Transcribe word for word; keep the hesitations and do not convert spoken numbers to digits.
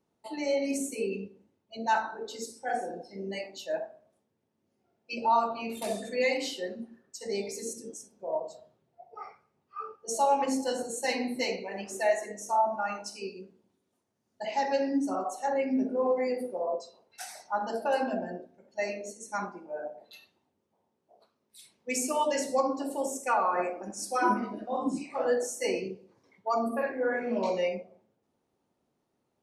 clearly see in that which is present in nature. He argued from creation to the existence of God. The psalmist does the same thing when he says in Psalm nineteen, "The heavens are telling the glory of God, and the firmament proclaims his handiwork." We saw this wonderful sky and swam in the multicoloured sea one February morning